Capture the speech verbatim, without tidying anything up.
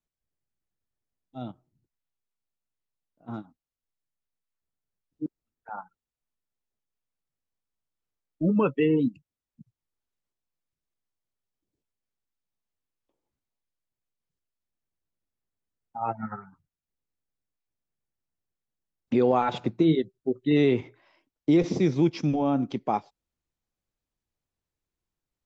Ah, ah, tá. Uma vez. Ah, eu acho que teve, porque esses últimos anos que passou,